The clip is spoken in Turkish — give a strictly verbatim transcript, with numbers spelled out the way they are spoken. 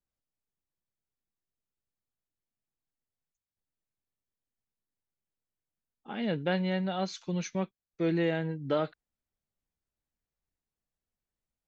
Aynen, ben yani az konuşmak, böyle yani daha